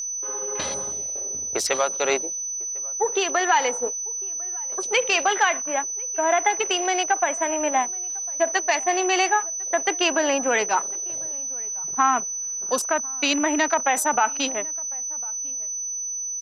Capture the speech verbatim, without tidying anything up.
किससे बात कर रही थी? वो केबल वाले से। उसने केबल काट दिया। कह रहा था कि तीन महीने का पैसा नहीं मिला है। जब तक पैसा नहीं मिलेगा तब तक केबल नहीं जोड़ेगा। हाँ, उसका तीन महीना का पैसा बाकी है।